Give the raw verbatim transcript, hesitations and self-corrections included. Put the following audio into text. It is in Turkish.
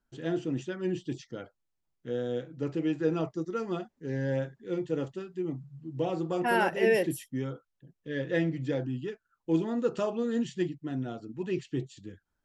En son işlem en üstte çıkar. E, database en alttadır ama e, ön tarafta değil mi? Bazı bankalarda en üstte evet. çıkıyor. E, en güncel bilgi. O zaman da tablonun en üstüne gitmen lazım. Bu da X P C'de.